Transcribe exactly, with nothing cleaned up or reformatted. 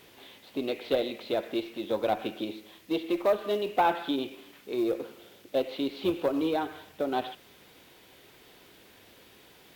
στην εξέλιξη αυτής της ζωγραφικής. Δυστυχώς δεν υπάρχει έτσι συμφωνία των αρχαίων